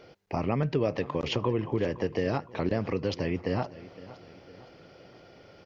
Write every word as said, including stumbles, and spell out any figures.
Parlamentu bateko osoko bilkura etetea, kalean protesta egitea...